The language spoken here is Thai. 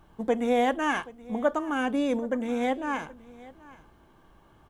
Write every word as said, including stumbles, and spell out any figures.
มึงเป็นเฮดน่ะมึงก็ต้องมาดิมึงเป็นเฮดน่ะ